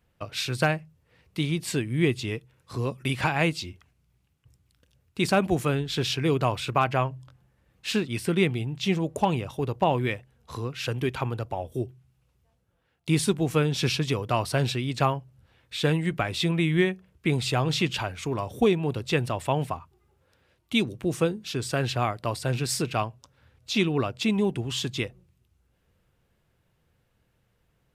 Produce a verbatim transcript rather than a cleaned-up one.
呃十灾、第一次逾越节和离开埃及。第三部分是十六到十八章，是以色列民进入旷野后的抱怨和神对他们的保护。第四部分是十九到三十一章，神与百姓立约，并详细阐述了会幕的建造方法。第五部分是三十二到三十四章，记录了金牛犊事件。